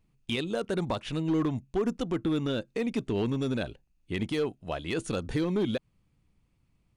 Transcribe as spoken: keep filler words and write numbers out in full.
എല്ലാത്തരം ഭക്ഷണങ്ങളോടും പൊരുത്തപ്പെട്ടുവെന്ന് എനിക്ക് തോന്നുന്നതിനാൽ എനിക്ക് വലിയ ശ്രദ്ധയൊന്നുമില്ല.